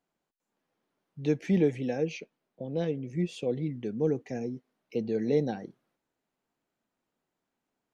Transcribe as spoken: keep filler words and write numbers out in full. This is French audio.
Depuis le village, on a une vue sur l'île de Molokai et de Lanai.